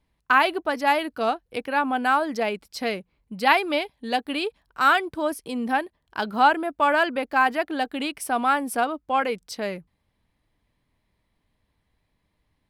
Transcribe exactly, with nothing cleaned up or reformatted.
आगि पजारि कऽ एकरा मनाओल जाइत छै जाहिमे लकड़ी, आन ठोस ईंधन आ घरमे पड़ल बेकाजक लकड़ीक समानसब पड़ैत छै।